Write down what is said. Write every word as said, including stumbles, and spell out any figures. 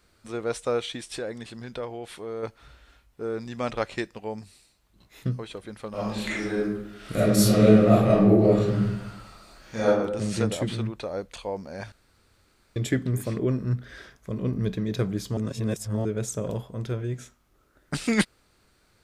Silvester schießt hier eigentlich im Hinterhof äh, äh, niemand Raketen rum. Habe ich auf jeden Fall noch nicht gesehen. Ja, müssen wir den Nachbarn beobachten. Ja, das ist ja ein absoluter Albtraum, ey. Den Typen von unten, von unten mit dem Etablissement in Silvester auch unterwegs.